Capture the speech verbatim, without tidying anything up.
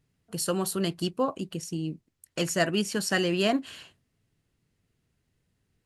que somos un equipo y que si el servicio sale bien,